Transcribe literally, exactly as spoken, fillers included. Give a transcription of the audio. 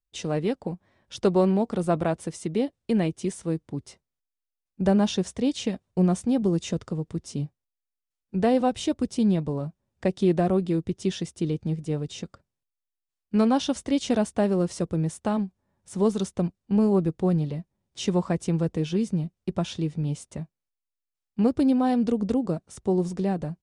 человеку, чтобы он мог разобраться в себе и найти свой путь. До нашей встречи у нас не было четкого пути. Да и вообще пути не было, какие дороги у пяти-шестилетних девочек. Но наша встреча расставила все по местам, с возрастом мы обе поняли, чего хотим в этой жизни, и пошли вместе. Мы понимаем друг друга с полувзгляда,